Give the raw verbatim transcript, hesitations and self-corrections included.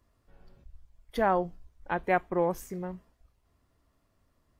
Tchau, até a próxima.